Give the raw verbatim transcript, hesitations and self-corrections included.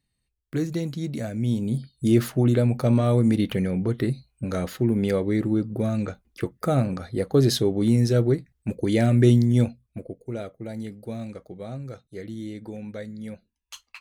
Pulezidenti Idi Amin yeefuulira mukama we Milton Obote ng'afulumye wabweru w'eggwanga kyokka nga yakozesa obuyinza bwe mu kuyamba ennyo mu kukulaakulanya eggwanga kubanga yali yeegomba nnyo.